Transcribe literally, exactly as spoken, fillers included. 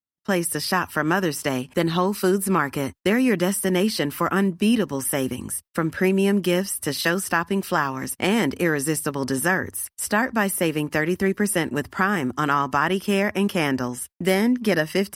place to shop for Mother's Day than Whole Foods Market. They're your destination for unbeatable savings, from premium gifts to show-stopping flowers and irresistible desserts. Start by saving thirty-three percent with Prime on all body care and candles. Then get a fifteen